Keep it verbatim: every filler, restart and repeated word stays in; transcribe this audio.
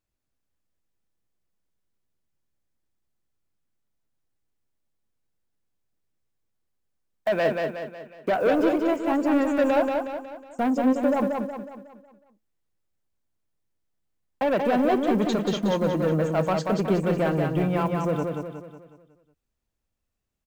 Evet. Ya öncelikle sence mesela, sence mesela, evet yani ne tür bir çatışma olabilir mesela başka bir gezegenle dünyamız arasında?